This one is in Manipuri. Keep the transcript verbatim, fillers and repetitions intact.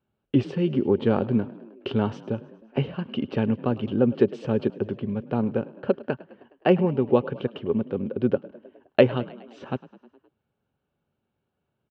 ꯏꯁꯩꯒꯤ ꯑꯣꯖꯥ ꯑꯗꯨꯅ ꯀ꯭ꯂꯥꯁꯇ ꯑꯩꯍꯥꯛꯀꯤ ꯏꯆꯥꯅꯨꯄꯥꯒꯤ ꯂꯝꯆꯠ-ꯁꯥꯖꯠ ꯑꯗꯨꯒꯤ ꯃꯇꯥꯡꯗ ꯈꯛꯇ ꯑꯩꯉꯣꯟꯗ ꯋꯥꯀꯠꯂꯛꯈꯤꯕ ꯃꯇꯝ ꯑꯗꯨꯗ ꯑꯩꯍꯥꯛ ꯁꯥ